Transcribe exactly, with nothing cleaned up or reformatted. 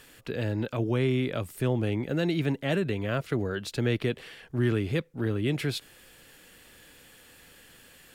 and a way of filming and then even editing afterwards to make it really hip, really interesting.